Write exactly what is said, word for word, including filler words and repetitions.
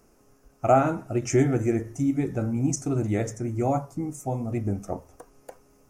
Rahn riceveva direttive dal ministro degli esteri Joachim von Ribbentrop.